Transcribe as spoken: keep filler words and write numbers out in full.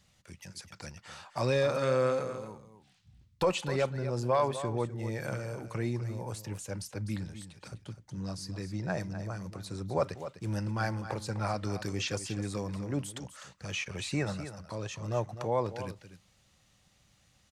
відповіді на це питання. Але е, точно я б не назвав сьогодні е, Україну острівцем стабільності. Так? Тут у нас іде війна, і ми не маємо про це забувати. І ми не маємо про це нагадувати весь час цивілізованому людству. Та, що Росія на нас напала, що вона окупувала територію.